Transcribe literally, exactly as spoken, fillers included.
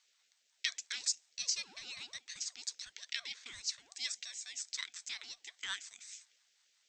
It is a manual possible to copy any files from these devices to external devices.